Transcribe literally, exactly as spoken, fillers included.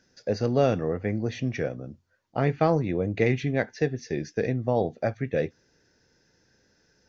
As a learner of English and German, I value engaging activities that involve everyday